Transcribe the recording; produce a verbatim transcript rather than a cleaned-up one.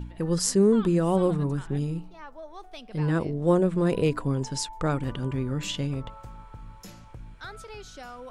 It will soon be all over with me, yeah, we'll, we'll think about and not it. One of my acorns has sprouted under your shade. On today's show,